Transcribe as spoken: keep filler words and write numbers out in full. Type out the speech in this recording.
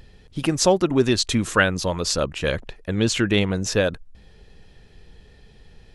He consulted with his two friends on the subject, and Mister Damon said,